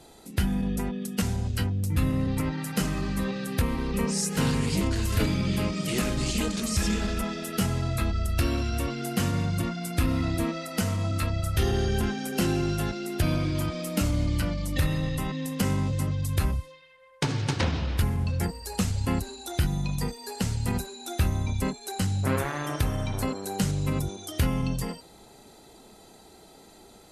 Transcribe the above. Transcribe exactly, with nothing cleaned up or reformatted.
Старые коты, верные друзья.